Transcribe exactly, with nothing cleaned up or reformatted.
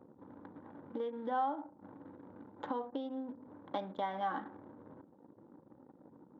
Linda, Tobin, and Janna.